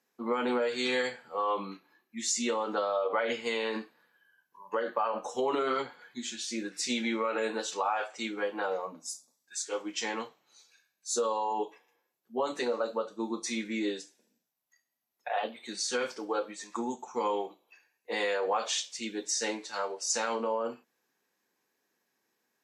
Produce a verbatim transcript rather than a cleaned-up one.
running right here. Um, you see on the right hand, right bottom corner, you should see the T V running. That's live T V right now on the Discovery Channel. So one thing I like about the Google T V is that you can surf the web using Google Chrome and watch T V at the same time with sound on.